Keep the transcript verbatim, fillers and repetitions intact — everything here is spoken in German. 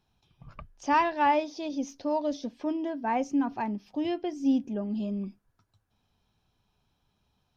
Zahlreiche historische Funde weisen auf eine frühe Besiedlung hin.